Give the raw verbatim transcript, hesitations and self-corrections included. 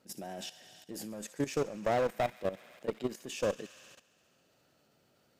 smash is the most crucial and vital factor that gives the shot its